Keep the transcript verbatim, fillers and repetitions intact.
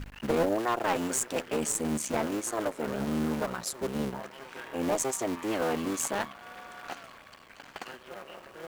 de una raíz que esencializa lo femenino y lo masculino. En ese sentido, Elisa